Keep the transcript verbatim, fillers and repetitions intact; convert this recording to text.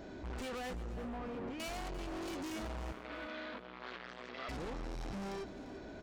Ты возьми мой день,